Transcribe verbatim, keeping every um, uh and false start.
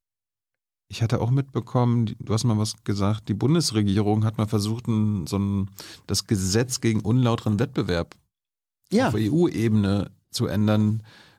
Ich hatte auch mitbekommen, du hast mal was gesagt, die Bundesregierung hat mal versucht, ein, so ein, das Gesetz gegen unlauteren Wettbewerb ja. auf E U-Ebene zu ändern.